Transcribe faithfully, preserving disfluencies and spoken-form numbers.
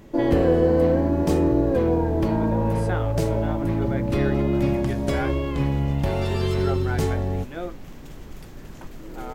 Sound. So now I'm going to go back here and get back to this drum rack by the note.